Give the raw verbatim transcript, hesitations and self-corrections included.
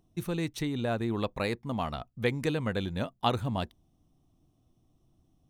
പ്രതിഫലേച്ഛയില്ലാതെയുള്ള പ്രയത്നമാണ് വെങ്കല മെഡലിന് അർഹമാ